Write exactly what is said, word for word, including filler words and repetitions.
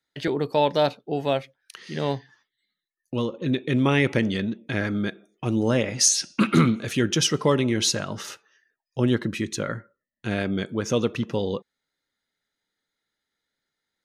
you would record that over, you know. Well, in in my opinion, um, unless if you're just recording yourself on your computer um, with other people